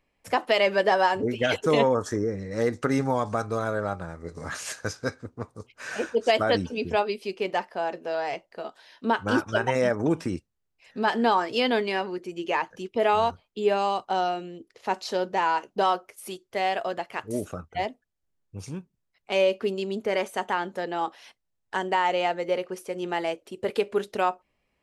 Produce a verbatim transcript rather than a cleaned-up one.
Scapperebbe Il davanti. gatto, sì, è il primo a abbandonare la nave, guarda. E su questo ti mi Sparisce. provi più che d'accordo, ecco. Ma Ma, ma insomma, ne hai avuti? ma no, io non ne ho avuti di gatti, però Ah, io ehm, faccio da dog sitter o da cat Uh, fantastico. sitter e quindi mi interessa tanto, no, andare a vedere questi animaletti, perché purtroppo